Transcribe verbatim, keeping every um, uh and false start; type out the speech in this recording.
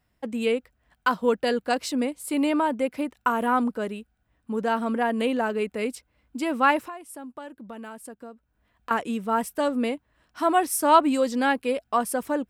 दियैक आ होटल कक्षमे सिनेमा देखैत आराम करी मुदा हमरा नहि लगैत अछि जे वाइ फाइ सम्पर्क बना सकब आ ई वास्तवमे हमर सब योजनाकेँ असफल